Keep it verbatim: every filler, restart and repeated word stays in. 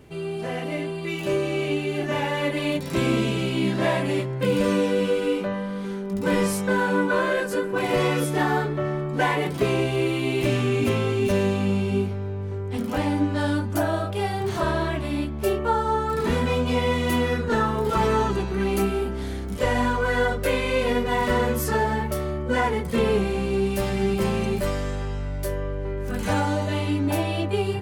Let it be, let it be, let it be. Whisper words of wisdom, let it be. And when the broken-hearted people living in the world agree, there will be an answer, let it be. For though they may be